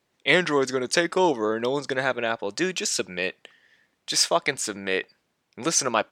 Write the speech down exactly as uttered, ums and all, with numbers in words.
Android's going to take over and no one's going to have an Apple. Dude, just submit. Just fucking submit. And listen to my